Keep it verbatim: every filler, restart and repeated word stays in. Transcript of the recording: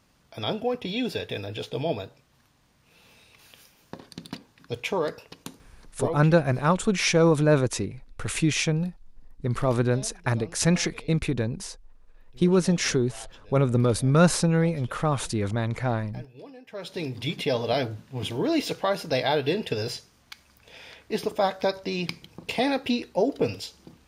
and I'm going to use it in just a moment. The turret. For under an outward show of levity, profusion, improvidence, and eccentric impudence, he was in truth one of the most mercenary and crafty of mankind. And one interesting detail that I was really surprised that they added into this is the fact that the canopy opens